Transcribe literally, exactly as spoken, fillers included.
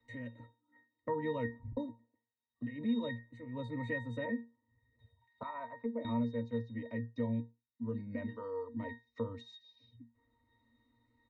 Shit. Or you're like, oh, maybe? Like, should we listen to what she has to say? Uh, I think my honest answer has to be I don't remember my first